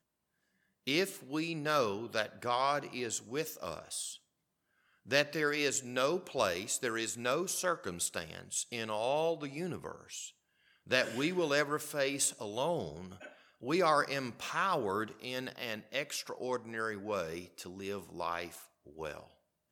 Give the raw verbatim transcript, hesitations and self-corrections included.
If we know that God is with us, that there is no place, there is no circumstance in all the universe that we will ever face alone, we are empowered in an extraordinary way to live life well.